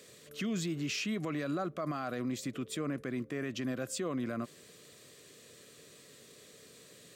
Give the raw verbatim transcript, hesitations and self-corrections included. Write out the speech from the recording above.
Chiusi gli scivoli all'Alpamare, un'istituzione per intere generazioni, l'hanno